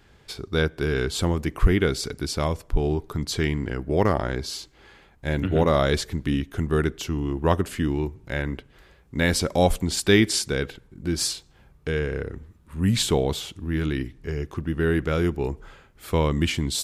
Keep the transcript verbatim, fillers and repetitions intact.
that uh, some of the craters at the South Pole contain uh, water ice, and mm-hmm. water ice can be converted to rocket fuel. And NASA often states that this uh, resource really uh, could be very valuable for missions